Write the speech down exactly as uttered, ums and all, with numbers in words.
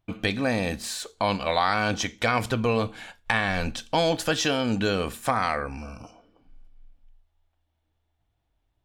piglets on a large, comfortable and old-fashioned farm.